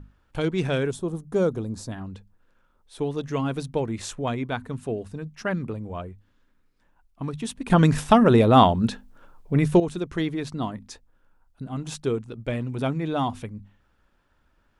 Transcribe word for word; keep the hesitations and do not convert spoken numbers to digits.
Toby heard a sort of gurgling sound, saw the driver's body sway back and forth in a trembling way, and was just becoming thoroughly alarmed when he thought of the previous night and understood that Ben was only laughing